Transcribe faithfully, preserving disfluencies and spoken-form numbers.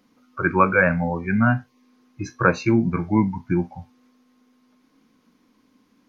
предлагаемого вина и спросил другую бутылку.